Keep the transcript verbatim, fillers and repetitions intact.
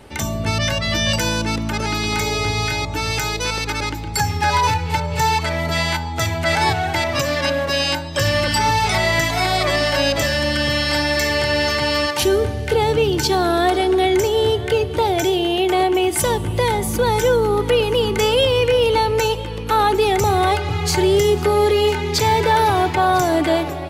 ക്ഷുദ്രവിചാരങ്ങൾ നീക്കിത്തരേണമേ സപ്തസ്വരൂപിണി ദേവിലമ്മേ ആദ്യമായി ശ്രീ കുറിച്ചതാ പാദ